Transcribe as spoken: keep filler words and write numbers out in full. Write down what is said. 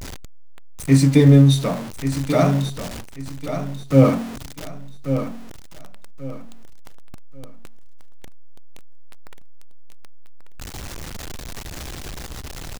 Esse item menos tal. Esse item tá? menos tal. Esse item tá? menos tal. Ah. Ah. Ah. Ah.